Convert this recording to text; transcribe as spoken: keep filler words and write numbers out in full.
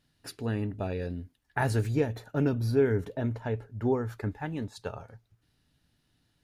explained by an as of yet unobserved M-type dwarf companion star.